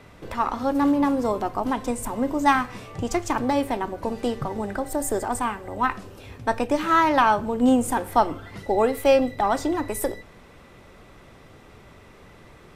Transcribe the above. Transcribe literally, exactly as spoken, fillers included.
thọ hơn năm mươi năm rồi và có mặt trên sáu mươi quốc gia thì chắc chắn đây phải là một công ty có nguồn gốc xuất xứ rõ ràng, đúng không ạ? Và cái thứ hai là một nghìn sản phẩm của Oriflame, đó chính là cái sự